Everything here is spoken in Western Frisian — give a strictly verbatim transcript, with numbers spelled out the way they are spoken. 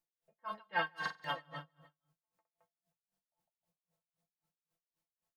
Kandidaten helpe.